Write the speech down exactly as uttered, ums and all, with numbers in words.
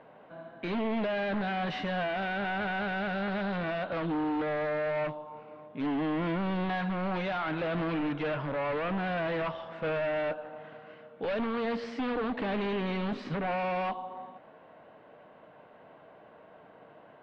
إلا ما شاء الله إنه يعلم الجهر وما يخفى ونيسرك لليسرى